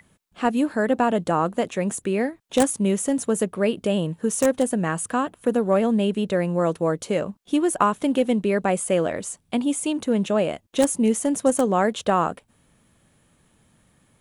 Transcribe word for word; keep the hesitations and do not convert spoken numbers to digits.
Have you heard about a dog that drinks beer? Just Nuisance was a Great Dane who served as a mascot for the Royal Navy during World War Two. He was often given beer by sailors, and he seemed to enjoy it. Just Nuisance was a large dog.